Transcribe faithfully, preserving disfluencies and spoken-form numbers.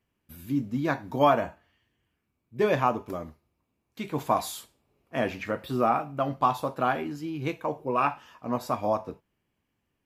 vida. E agora? Deu errado o plano. O que que eu faço? É, a gente vai precisar dar um passo atrás e recalcular a nossa rota.